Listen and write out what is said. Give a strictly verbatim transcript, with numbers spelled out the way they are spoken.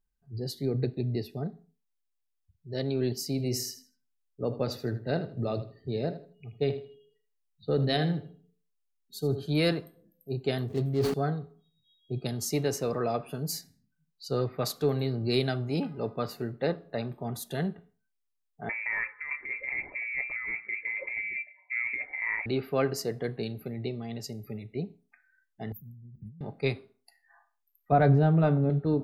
Just you have to click this one, then you will see this low pass filter block here. Okay, so then so here you can click this one, you can see the several options. So first one is gain of the low pass filter, time constant, default set to infinity minus infinity, and okay, for example I am going to